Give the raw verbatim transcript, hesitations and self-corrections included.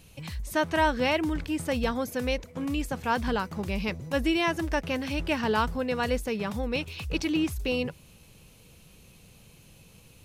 सत्रह गैर मुल्की सयाहों समेत उन्नीस अफराद हलाक हो गए हैं। वजीर आजम का कहना है कि हलाक होने वाले सयाहों में इटली, स्पेन